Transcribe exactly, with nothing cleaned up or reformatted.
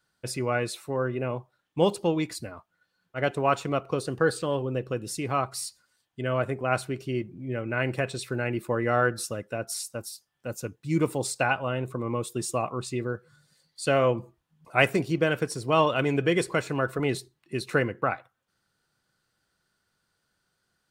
fantasy-wise for, you know, multiple weeks now. I got to watch him up close and personal when they played the Seahawks. You know, I think last week he, you know, nine catches for ninety-four yards. Like that's, that's, that's a beautiful stat line from a mostly slot receiver. So I think he benefits as well. I mean, the biggest question mark for me is, is Trey McBride.